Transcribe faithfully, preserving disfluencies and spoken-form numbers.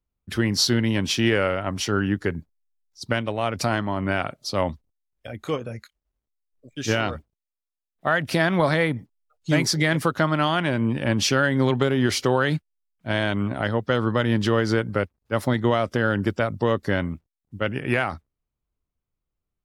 between Sunni and Shia, I'm sure you could spend a lot of time on that. So I could, I could. For yeah. Sure. All right, Ken. Well, hey, thanks again for coming on and, and sharing a little bit of your story. And I hope everybody enjoys it, but definitely go out there and get that book. And, but yeah,